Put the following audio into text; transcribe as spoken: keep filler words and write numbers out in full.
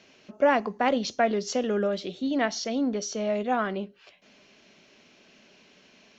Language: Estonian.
praegu päris palju tselluloosi Hiinasse, Indiasse ja Iraani.